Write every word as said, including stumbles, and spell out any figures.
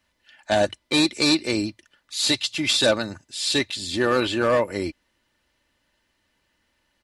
at eight eight eight, six two seven, six zero zero eight.